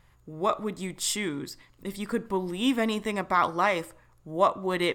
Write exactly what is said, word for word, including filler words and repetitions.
what would you choose? If you could believe anything about life, what would it